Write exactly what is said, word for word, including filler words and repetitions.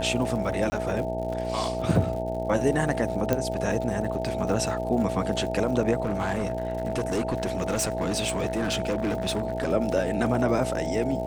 ماشيينه في المريالة فاهم. اه وبعدين احنا كانت المدارس بتاعتنا، يعني كنت في مدرسة حكومة فما كانش الكلام ده بياكل معايا. انت تلاقيك كنت في مدرسة كويسة شويتين عشان كده بيلبسوك الكلام ده، انما انا بقى في ايامي